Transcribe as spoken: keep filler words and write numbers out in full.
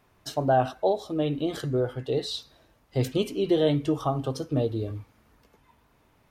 vandaag algemeen ingeburgerd is, heeft niet iedereen toegang tot het medium.